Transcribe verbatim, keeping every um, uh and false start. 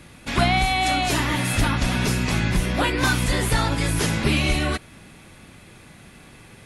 When monsters all disappear.